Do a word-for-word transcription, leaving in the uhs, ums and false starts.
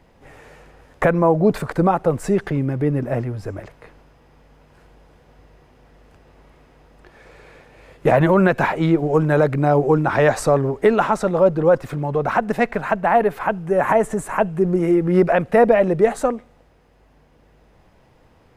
كان موجود في اجتماع تنسيقي ما بين الأهلي والزمالك. يعني قلنا تحقيق وقلنا لجنة وقلنا هيحصل، ايه اللي حصل لغاية دلوقتي في الموضوع ده؟ حد فاكر؟ حد عارف؟ حد حاسس؟ حد بيبقى متابع اللي بيحصل؟